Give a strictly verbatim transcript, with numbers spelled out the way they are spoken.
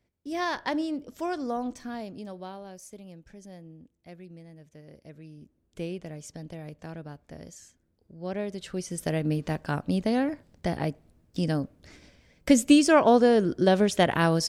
Yeah, I mean, for a long time, you know, while I was sitting in prison, every minute of the every day that I spent there, I thought about this. What are the choices that I made that got me there? That I, you know, because these are all the levers that I was